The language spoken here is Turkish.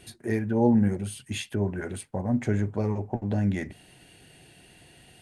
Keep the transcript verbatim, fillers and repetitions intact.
evde olmuyoruz, işte oluyoruz falan. Çocuklar okuldan geliyor.